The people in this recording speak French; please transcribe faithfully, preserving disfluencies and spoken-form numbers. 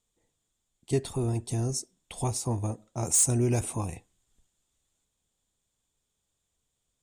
quatre-vingt-quinze, trois cent vingt à Saint-Leu-la-Forêt